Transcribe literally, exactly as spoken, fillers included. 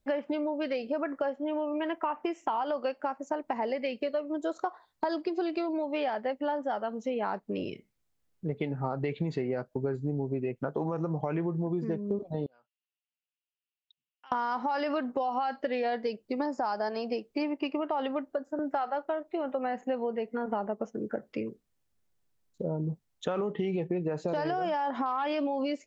Ghazni movie देखी है, but Ghazni movie मैंने काफ़ी साल हो गए, काफ़ी साल पहले देखी है, तो अभी मुझे उसका हल्की-फुल्की वो मूवी याद है, फिलहाल ज़्यादा मुझे याद नहीं है। लेकिन हाँ, देखनी चाहिए आपको गज़नी मूवी देखना। तो मतलब हॉलीवुड मूवीज़ देखते हो हुँ। कि नहीं आप? अ, हॉलीवुड बहुत रेयर देखती हूँ, मैं ज़्यादा नहीं देखती क्योंकि मैं टॉलीवुड पसंद ज़्यादा करती हूँ, तो मैं इसलिए वो देखना ज़्यादा पसंद करती हूँ। चलो, चलो ठीक है फिर जैसा चलो रहेगा। यार, हाँ, ये मूवीज़